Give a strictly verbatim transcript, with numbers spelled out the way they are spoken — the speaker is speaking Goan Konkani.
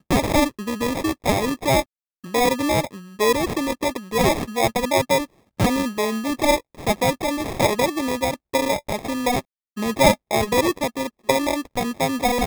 Adam विदेशी ताईचा Bergner borers limited glass water bottle आणि बोंबूचा सफरचंद पावडर विनेगर पेय असलेल्या माझ्या ऑर्डरी खातीर पेमेंट कन्फर्म जाला?